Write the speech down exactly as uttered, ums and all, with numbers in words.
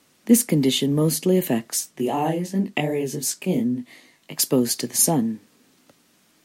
This condition mostly affects the eyes and areas of skin exposed to the sun.